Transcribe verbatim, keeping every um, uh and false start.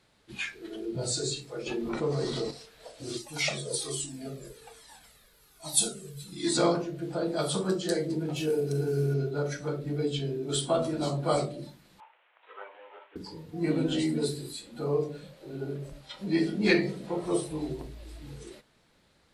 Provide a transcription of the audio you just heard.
na sesji październikowej do dyskusji zastosujemy. A co, i zachodzi pytanie, a co będzie, jak nie będzie, na przykład nie będzie, rozpadnie nam parking? Nie będzie inwestycji. To nie, nie po prostu